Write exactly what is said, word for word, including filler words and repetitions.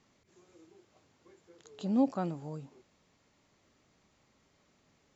кино конвой